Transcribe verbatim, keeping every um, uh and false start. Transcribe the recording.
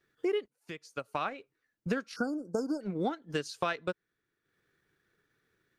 They didn't fix the fight. They're training. They didn't want this fight, but